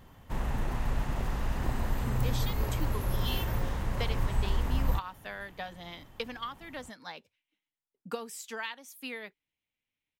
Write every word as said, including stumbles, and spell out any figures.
conditioned to believe that if a debut author doesn't, if an author doesn't like go stratospheric